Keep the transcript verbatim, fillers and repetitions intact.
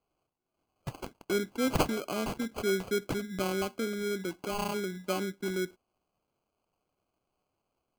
Il poursuit ensuite ses études dans l'atelier de Carl van Philips.